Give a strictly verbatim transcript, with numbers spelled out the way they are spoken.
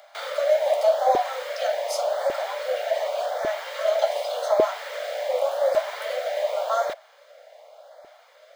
ก็ไม่เหมือนกันเพราะว่าอย่างสมมติกับน้องคือมีปัญหาที่ทำงานทะเลาะกับพี่ๆเขาอะคุณก็คุยกับน้องไม่ได้เหมือนเดิมแล้วป่ะ